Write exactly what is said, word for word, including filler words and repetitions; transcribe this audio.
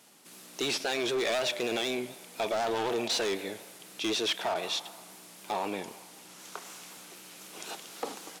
These things we ask in the name of our Lord and Savior, Jesus Christ. Amen.